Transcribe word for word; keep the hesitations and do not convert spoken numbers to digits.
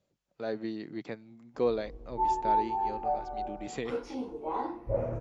like we we can go like oh we studying you all don't ask me do this eh